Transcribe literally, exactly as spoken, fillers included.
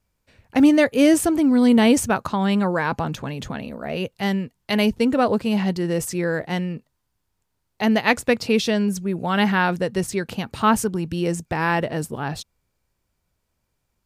I mean, there is something really nice about calling a wrap on twenty twenty, right? And and I think about looking ahead to this year and and the expectations we want to have that this year can't possibly be as bad as last year.